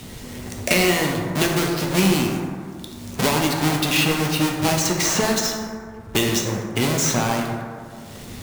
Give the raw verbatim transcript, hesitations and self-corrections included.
And number three, Ronnie's going to share with you why success is an inside